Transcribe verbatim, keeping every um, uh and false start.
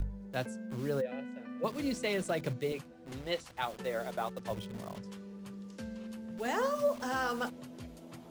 That's really awesome. What would you say is like a big myth out there about the publishing world? Well, um,